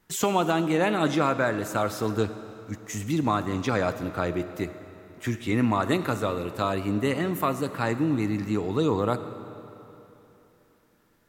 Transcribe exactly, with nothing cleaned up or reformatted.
Soma'dan gelen acı haberle sarsıldı. üç yüz bir madenci hayatını kaybetti. Türkiye'nin maden kazaları tarihinde en fazla kaybın verildiği olay olarak